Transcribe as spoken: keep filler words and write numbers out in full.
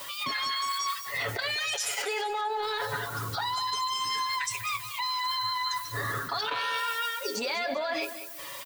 Sino mama? Oh, yeah, boy.